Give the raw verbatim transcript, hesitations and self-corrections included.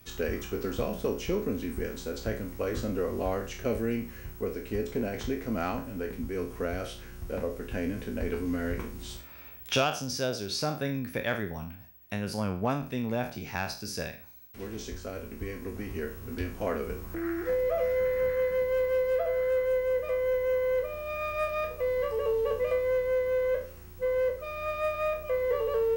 stage, but there's also children's events that's taking place under a large covering where the kids can actually come out and they can build crafts that are pertaining to Native Americans. Johnson says there's something for everyone, and there's only one thing left he has to say. We're just excited to be able to be here and be a part of it.